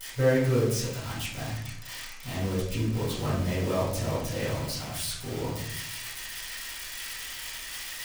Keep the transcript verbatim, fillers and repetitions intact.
Very good, said the hunchback, and with pupils one may well tell tales out of school.